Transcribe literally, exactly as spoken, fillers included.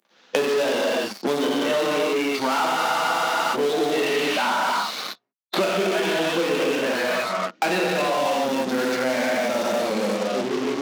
It says, when the tailgate drops, roll it stops. So I couldn't, I just waited there. I didn't know.